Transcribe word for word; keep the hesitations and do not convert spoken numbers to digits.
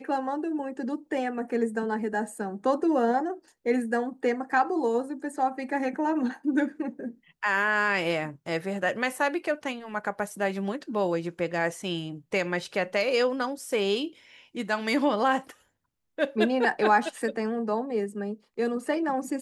reclamando muito do tema que eles dão na redação. Todo ano eles dão um tema cabuloso e o pessoal fica reclamando. Ah, é, é verdade. Mas sabe que eu tenho uma capacidade muito boa de pegar, assim, temas que até eu não sei e dar uma enrolada. Menina, eu acho que você tem um dom mesmo, hein? Eu não sei não se